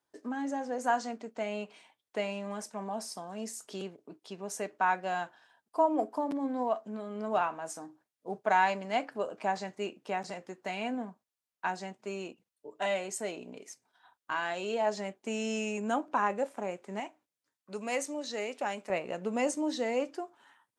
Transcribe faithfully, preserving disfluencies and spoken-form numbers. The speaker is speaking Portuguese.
Mas às vezes a gente tem tem umas promoções que, que você paga como, como no, no, no Amazon, o Prime, né? Que, vo- que a gente que a gente tendo, a gente é isso aí mesmo. Aí a gente não paga frete, né? Do mesmo jeito, a entrega, do mesmo jeito.